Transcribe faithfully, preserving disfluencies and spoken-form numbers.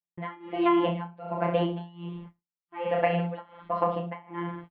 นะก็ยังเห็นครับตัวปกติใครจะไปรู้ล่ะว่าเขาคิดแบบนั้น